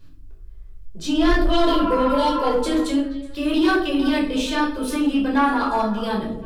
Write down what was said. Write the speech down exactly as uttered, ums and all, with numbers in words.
जि'यां थुआढ़े डोगरा कल्चर च केह्ड़ियां केह्ड़ियां डिशां तुसें गी बनाना औंदियां न?